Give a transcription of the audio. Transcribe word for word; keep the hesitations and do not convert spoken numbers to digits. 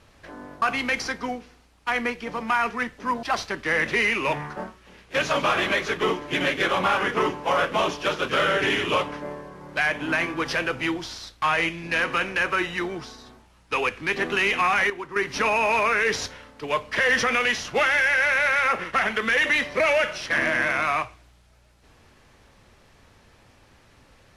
Somebody makes a goof, I may give a mild reproof, just a dirty look. If somebody makes a goof, he may give a mild reproof, or at most just a dirty look. Bad language and abuse, I never, never use, though admittedly I would rejoice to occasionally swear and maybe throw a chair.